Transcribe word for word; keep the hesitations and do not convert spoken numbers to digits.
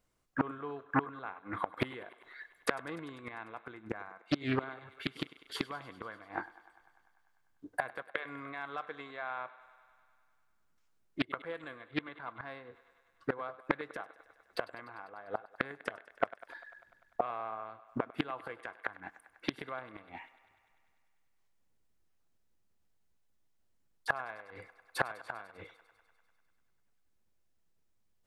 รุ่นลูกรุ่นหลานของพี่อ่ะจะไม่มีงานรับปริญญาพี่ว่าพี่คิดคิดว่าเห็นด้วยไหมอ่ะอาจจะเป็นงานรับปริญญาอีกประเภทหนึ่งที่ไม่ทำให้เรียกว่าไม่ได้จัดจัดในมหาลัยละไม่ได้จัดกับแบบที่เราเคยจัดกันนะพี่คิดว่ายังไงใช่ใช่ใช่